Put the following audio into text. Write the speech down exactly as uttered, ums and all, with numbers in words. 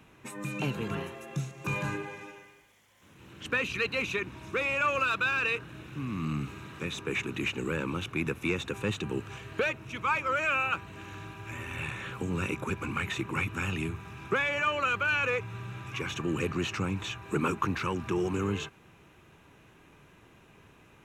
everywhere. Special edition. Read all about it. Hmm. Best special edition around must be the Fiesta Festival. Bet your paper here. All that equipment makes it great value. Read all about it. Adjustable head restraints, remote control door mirrors.